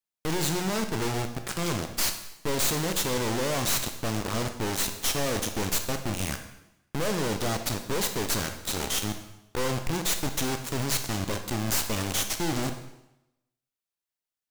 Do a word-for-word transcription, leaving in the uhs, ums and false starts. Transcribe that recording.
It is remarkable that the Commons, though so much at a loss to find articles of charge against Buckingham, never adopted Briscoe's accusation or impeached the Duke for his conduct in the Spanish treaty,